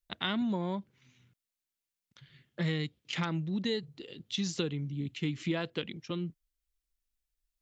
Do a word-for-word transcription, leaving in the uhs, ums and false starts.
اما کمبود چیز داریم دیگه، کیفیت داریم، چون